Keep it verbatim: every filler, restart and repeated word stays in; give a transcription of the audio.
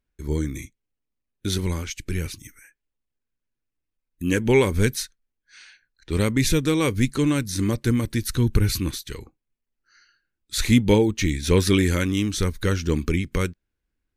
vojny zvlášť priaznivé. Nebola vec, ktorá by sa dala vykonať s matematickou presnosťou. S chybou či so zlyhaním sa v každom prípade